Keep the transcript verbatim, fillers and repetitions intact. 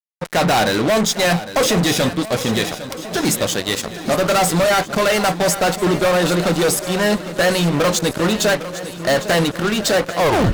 Kadarel. Łącznie osiemdziesiąt plus osiemdziesiąt, czyli sto sześćdziesiąt. No to teraz moja kolejna postać ulubiona, jeżeli chodzi o skiny. Ten i Mroczny Króliczek, ten i Króliczek. O,